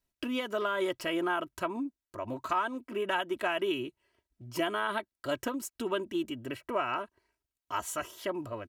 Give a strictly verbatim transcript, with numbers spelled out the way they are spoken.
राष्ट्रियदलाय चयनार्थं प्रमुखान् क्रीडाधिकारी जनाः कथं स्तुवन्तीति दृष्ट्वा असह्यं भवति।